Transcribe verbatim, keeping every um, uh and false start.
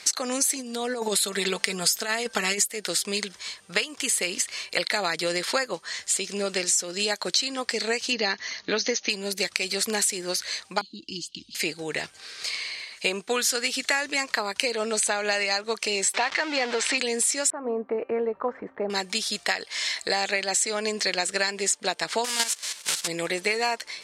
con un sinólogo sobre lo que nos trae para este dos mil veintiséis el caballo de fuego, signo del zodíaco chino que regirá los destinos de aquellos nacidos bajo esta figura. En Pulso Digital, Bianca Vaquero nos habla de algo que está cambiando silenciosamente el ecosistema digital, la relación entre las grandes plataformas, los menores de edad